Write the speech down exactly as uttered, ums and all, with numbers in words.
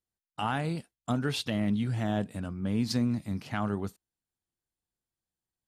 I understand you had an amazing encounter with